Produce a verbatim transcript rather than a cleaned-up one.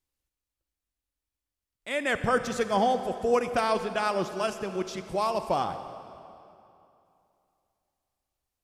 And they're purchasing a home for forty thousand dollars less than what she qualified.